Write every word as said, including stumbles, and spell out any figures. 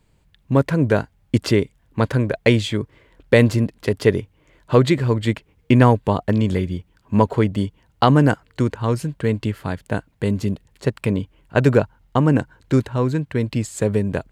ꯃꯊꯪꯗ ꯏꯆꯦ ꯃꯊꯪꯗ ꯑꯩꯁꯨ ꯄꯦꯟꯁꯤꯟ ꯆꯠꯆꯔꯦ ꯍꯧꯖꯤꯛ ꯍꯧꯖꯤꯛ ꯏꯅꯥꯎꯄꯥ ꯑꯅꯤ ꯂꯩꯔꯤ ꯃꯈꯣꯏꯗꯤ ꯑꯃꯅ ꯇꯨ ꯊꯥꯎꯖꯟ ꯇ꯭ꯋꯦꯟꯇꯤ ꯐꯥꯏꯚꯇ ꯄꯦꯟꯁꯤꯟ ꯆꯠꯀꯅꯤ ꯑꯗꯨꯒ ꯑꯃꯅ ꯇꯨ ꯊꯥꯎꯖꯟ ꯇ꯭ꯋꯦꯟꯇꯤ ꯁꯚꯦꯟꯗ